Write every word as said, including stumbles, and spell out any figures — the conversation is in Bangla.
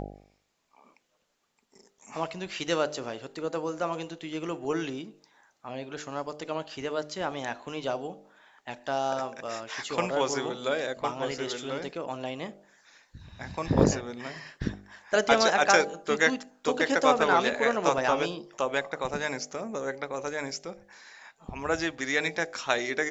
আমার কিন্তু খিদে পাচ্ছে ভাই, সত্যি কথা বলতে আমার কিন্তু তুই যেগুলো বললি, আমার এগুলো শোনার পর থেকে আমার খিদে পাচ্ছে। আমি এখনই যাব একটা আহ, কিছু এখন অর্ডার করব পসিবল নয়, এখন বাঙালি পসিবল রেস্টুরেন্ট নয়, থেকে অনলাইনে। এখন পসিবল নয়। তাহলে তুই আচ্ছা আমার এক আচ্ছা, কাজ, তুই তোকে তুই এক- তোকে তোকে একটা খেতে কথা হবে না, বলি, আমি করে এ- নেবো ত- ভাই, তবে আমি। তবে একটা কথা জানিস তো, তবে একটা কথা জানিস তো, আমরা যে বিরিয়ানিটা খাই এটা